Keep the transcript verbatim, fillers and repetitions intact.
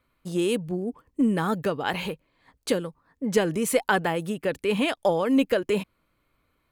یہ بو ناگوار ہے۔ چلو جلدی سے ادائیگی کرتے ہیں اور نکلتے ہیں۔